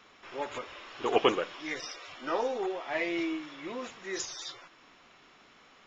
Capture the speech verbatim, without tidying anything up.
Open. The open one. Yes. Now I use this